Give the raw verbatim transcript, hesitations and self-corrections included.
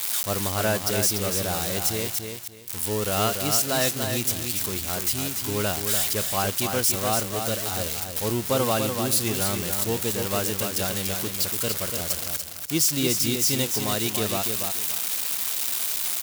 اور مہاراج جیسی وغیرہ آئے تھے، وہ راہ اس لائق نہیں تھی کہ کوئی ہاتھی، گھوڑا یا پالکی پر سوار ہو کر آئے، اور اوپر والی دوسری راہ میں کھو کے دروازے تک جانے میں کچھ چکر پڑتا تھا۔ اس لیے جیت سنگھ نے کماری کے واقعے